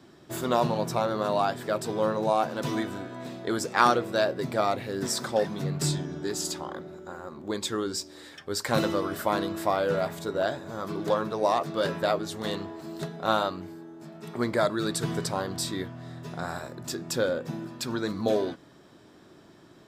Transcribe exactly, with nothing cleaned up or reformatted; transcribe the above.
Phenomenal time in my life, got to learn a lot, and I believe that it was out of that that God has called me into this time. Um, winter was was kind of a refining fire after that. Um, learned a lot, but that was when um, when God really took the time to uh, to, to to really mold.